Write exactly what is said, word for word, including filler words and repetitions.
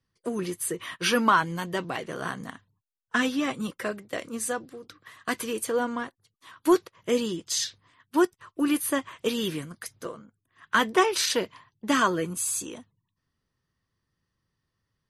улицы», — жеманно добавила она. «А я никогда не забуду», — ответила мать. «Вот Ридж, вот улица Ривингтон, а дальше Далленси».